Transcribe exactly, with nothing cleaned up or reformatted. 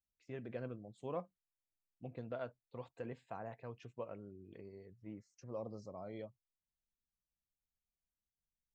كتير بجانب المنصورة. ممكن بقى تروح تلف عليها كده وتشوف بقى ال- الريف، تشوف الأرض الزراعية.